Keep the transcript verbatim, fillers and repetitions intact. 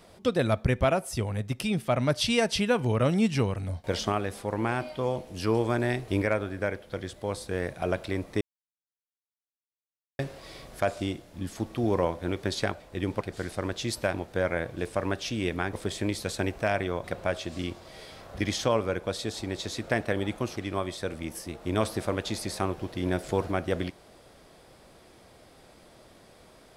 della preparazione di chi in farmacia ci lavora ogni giorno. Personale formato, giovane, in grado di dare tutte le risposte alla clientela. Infatti il futuro che noi pensiamo è di un po' che per il farmacista, per le farmacie, ma anche un professionista sanitario capace di, di risolvere qualsiasi necessità in termini di consumo di nuovi servizi. I nostri farmacisti stanno tutti in forma di abilità.